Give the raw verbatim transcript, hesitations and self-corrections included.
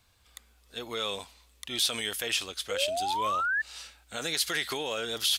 it will do some of your facial expressions as well. And I think it's pretty cool. I've